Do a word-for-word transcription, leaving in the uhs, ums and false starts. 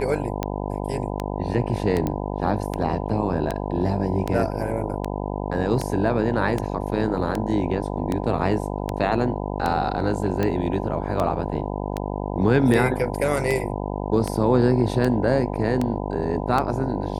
قول لي، احكي لي. جاكي شان، مش عارف إنت لعبتها ولا لا. اللعبه دي لا كانت، غالبا لا. انا بص اللعبه دي انا عايز حرفيا، انا عندي جهاز كمبيوتر عايز فعلا آه، انزل زي ايميوليتر او حاجه والعبها تاني. المهم ليه؟ يعني، كانت بتتكلم عن ايه؟ بص هو جاكي شان ده كان آه، انت عارف اساسا